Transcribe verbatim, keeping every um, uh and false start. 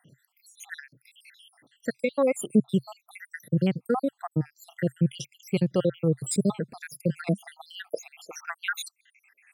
Pero es equipamiento con el ciento de producción para hacer